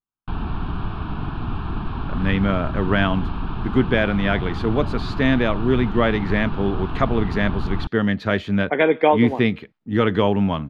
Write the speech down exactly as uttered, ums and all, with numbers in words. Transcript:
NEMA around the good, bad and the ugly. So what's a standout, really great example or a couple of examples of experimentation that I got a golden you one. think you got a golden one?